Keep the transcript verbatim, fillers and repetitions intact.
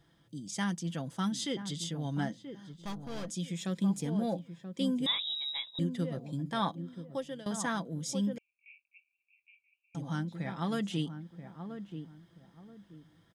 以下几种方式支持我们，包括继续收听节目、订阅 YouTube 频道，或是留下五星。喜欢 Queerology。